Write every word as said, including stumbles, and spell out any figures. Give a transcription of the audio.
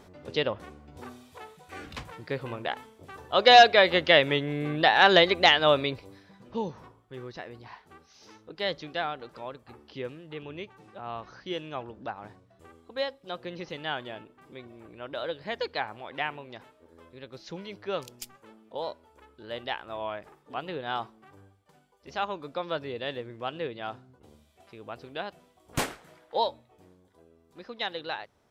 Ủa, chết rồi. Ok, không bằng đạn. Ok ok ok ok, mình đã lấy được đạn rồi, mình uh, mình vừa chạy về nhà. Ok, chúng ta đã có được cái kiếm demonic uh, khiên ngọc lục bảo này. Không biết nó cứ như thế nào nhỉ? Mình nó đỡ được hết tất cả mọi đam không nhỉ? Chúng ta có súng kim cương. Ồ, lên đạn rồi, bắn thử nào. Thì sao không có con vật gì ở đây để mình bắn thử nhỉ? Thì bắn xuống đất. Ồ, mình không nhặt được lại